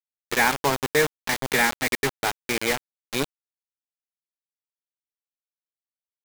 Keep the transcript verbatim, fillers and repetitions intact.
gram-positive and gram-negative bacteria in